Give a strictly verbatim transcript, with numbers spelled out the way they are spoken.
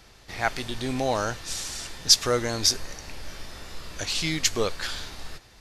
happy to do more. This program's a huge book.